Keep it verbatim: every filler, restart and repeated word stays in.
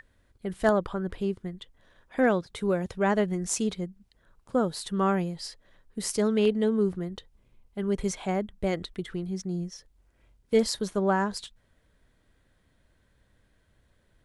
It fell upon the pavement, hurled to earth rather than seated, close to Marius, who still made no movement, and with his head bent between his knees. This was the last